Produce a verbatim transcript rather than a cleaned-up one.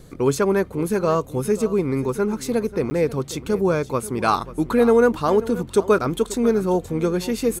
러시아군의 공세가 거세지고 있는 것은 확실하기 때문에 더 지켜보아야 할 것 같습니다. 우크라이나군은 바흐무트 북쪽과 남쪽 측면에서 공격을 실시했습니다.